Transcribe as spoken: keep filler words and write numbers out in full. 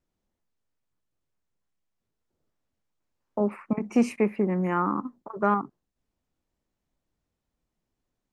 Of, müthiş bir film ya. O da